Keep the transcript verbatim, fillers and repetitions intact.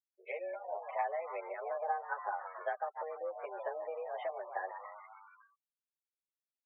झेंडा मुख्यालय विल्यमनगरांत आसा, जाका पयलू किमसंगिरी अशें म्हणटाले.